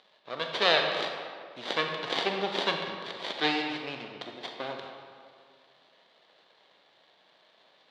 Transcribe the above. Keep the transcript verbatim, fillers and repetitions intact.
On a chance, he sent a single sentence, strange meaning to this body.